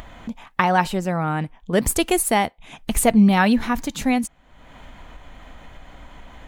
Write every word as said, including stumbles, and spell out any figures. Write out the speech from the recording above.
Eyelashes are on, lipstick is set, except now you have to trans-